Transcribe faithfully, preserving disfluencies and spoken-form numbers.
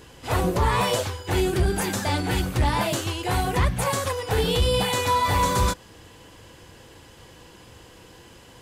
เอาไว้ไม่รู้จะแต่งให้ใครก็รักเธอ